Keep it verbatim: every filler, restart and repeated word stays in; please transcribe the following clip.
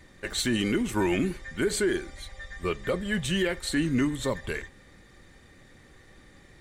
X C Newsroom, this is the W G X C News Update.